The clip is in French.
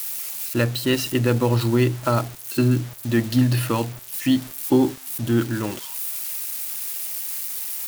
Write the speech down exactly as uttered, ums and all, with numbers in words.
La pièce est d'abord jouée à l' de Guildford, puis au de Londres.